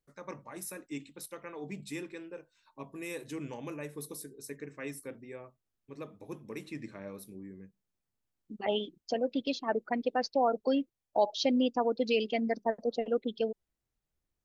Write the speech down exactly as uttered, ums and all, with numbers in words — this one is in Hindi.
सकता है, पर बाईस साल एक ही पे स्टक रहना, वो भी जेल के अंदर, अपने जो नॉर्मल लाइफ है उसको सेक्रीफाइस कर दिया। मतलब बहुत बड़ी चीज दिखाया है उस मूवी में। भाई चलो ठीक है, शाहरुख खान के पास तो और कोई ऑप्शन नहीं था, वो तो जेल के अंदर था, तो चलो ठीक है।